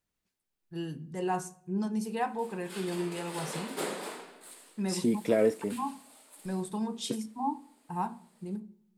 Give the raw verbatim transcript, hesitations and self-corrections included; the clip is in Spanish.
L- De las, no, ni siquiera puedo creer que yo viví algo así. Me gustó Sí, claro, es que muchísimo, me gustó es, muchísimo. Ajá, dime.